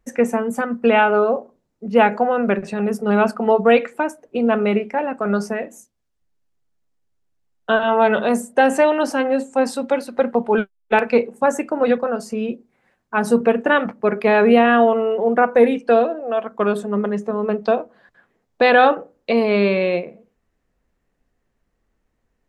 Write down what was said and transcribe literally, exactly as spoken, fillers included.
que se han sampleado ya como en versiones nuevas, como Breakfast in America, ¿la conoces? Ah, bueno, esta hace unos años fue súper, súper popular, que fue así como yo conocí a Supertramp, porque había un, un raperito, no recuerdo su nombre en este momento, pero eh,